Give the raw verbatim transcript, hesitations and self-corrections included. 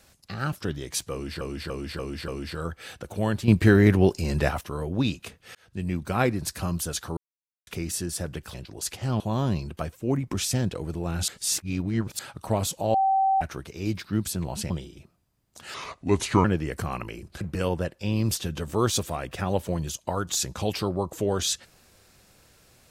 After the exposure, the quarantine period will end after a week. The new guidance comes as coronavirus cases have declined by forty percent over the last year across all pediatric age groups in Los Angeles. Let's turn to the economy. A bill that aims to diversify California's arts and culture workforce